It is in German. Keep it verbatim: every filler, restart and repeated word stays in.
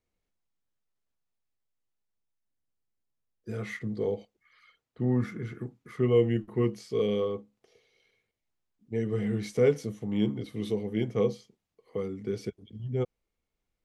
Ja, stimmt auch. Du, ich, ich, ich will mal mir kurz äh, mehr über Harry Styles informieren, jetzt wo du es auch erwähnt hast, weil der ist ja in Berlin.